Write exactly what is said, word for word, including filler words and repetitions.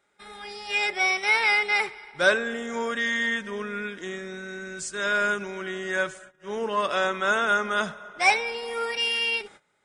بل يريد الإنسان ليفجر أمامه. بل